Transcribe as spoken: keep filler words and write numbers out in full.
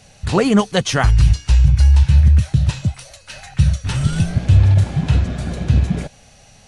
Clean up the track.